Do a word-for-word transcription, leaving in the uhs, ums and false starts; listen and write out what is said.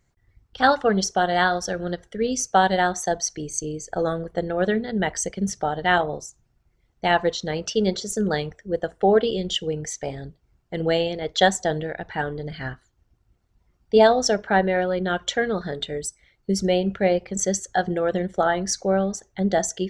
California spotted owls are one of three spotted owl subspecies, along with the northern and Mexican spotted owls. They average nineteen inches in length with a forty inch wingspan and weigh in at just under a pound and a half. The owls are primarily nocturnal hunters whose main prey consists of northern flying squirrels and dusky